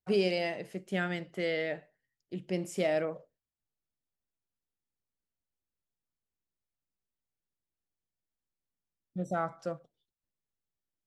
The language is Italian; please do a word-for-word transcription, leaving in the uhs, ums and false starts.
avere effettivamente il pensiero. Esatto.